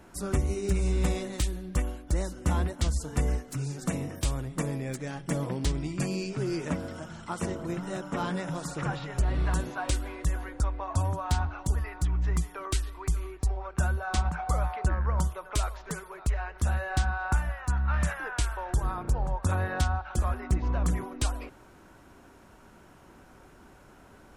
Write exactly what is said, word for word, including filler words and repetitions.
So yeah, them on the hustle, things ain't funny when you got no money. I said with them on the hustle. Flashing lights and siren every couple hour, willing to take the risk, we need more dollar. Working around the clock, still we can't tire. The people want more kaya, call it distribution.